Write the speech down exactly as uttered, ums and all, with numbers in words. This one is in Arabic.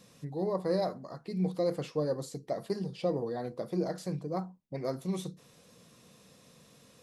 جوه فهي اكيد مختلفه شويه، بس التقفيل شبهه، يعني التقفيل الاكسنت ده من ألفين وستة